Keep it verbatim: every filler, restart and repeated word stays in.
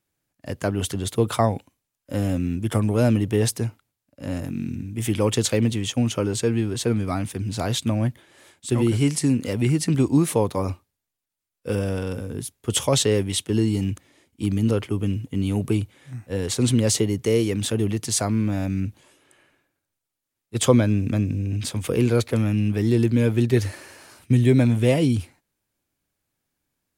at der blev stillet store krav. Øhm, vi konkurrerede med de bedste. Øhm, vi fik lov til at træne med divisionsholdet, selv vi, selvom vi var en femten seksten år. Ikke? Så okay. vi hele tiden, ja, vi hele tiden blev udfordret, øh, på trods af, at vi spillede i en, i en mindre klub end, end i O B. Mm. Øh, sådan som jeg ser det i dag, jamen, så er det jo lidt det samme. Øh, jeg tror, man, man som forældre skal man vælge lidt mere, hvilket miljø man vil være i.